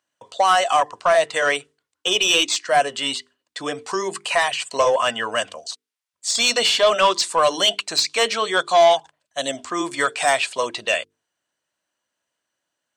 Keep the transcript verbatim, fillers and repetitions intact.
Apply our proprietary eighty-eight strategies to improve cash flow on your rentals. See the show notes for a link to schedule your call and improve your cash flow today.